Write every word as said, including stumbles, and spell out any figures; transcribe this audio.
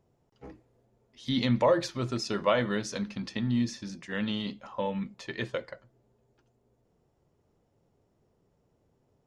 He embarks with the survivors and continues his journey home to Ithaca.